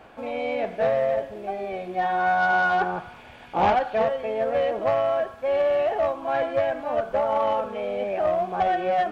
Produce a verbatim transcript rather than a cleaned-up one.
Ми без меня, очепили гості у моєму домі, у моєму